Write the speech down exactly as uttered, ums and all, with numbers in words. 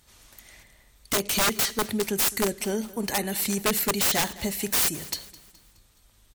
Der Kelch wird mittels Gürtel und einer Fibel für die Schärpe fixiert.